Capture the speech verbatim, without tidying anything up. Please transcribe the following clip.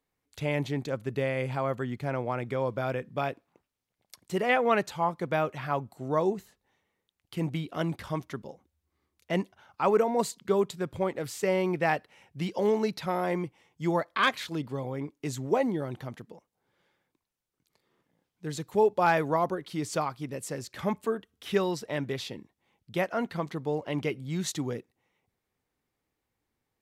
tangent of the day, however you kind of want to go about it. But today I want to talk about how growth can be uncomfortable. And I would almost go to the point of saying that the only time you are actually growing is when you're uncomfortable. There's a quote by Robert Kiyosaki that says, "Comfort kills ambition. Get uncomfortable and get used to it.